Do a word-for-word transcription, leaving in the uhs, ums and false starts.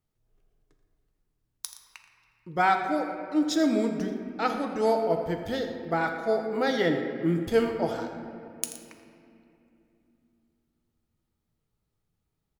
Baako nkyɛmu du ahodoɔ ɔpepe baako mayen mpem ɔha.